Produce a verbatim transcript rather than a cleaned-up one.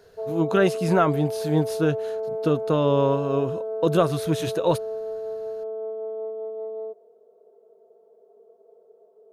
Ukraiński znam, więc, więc to, to od razu słyszysz te ostre.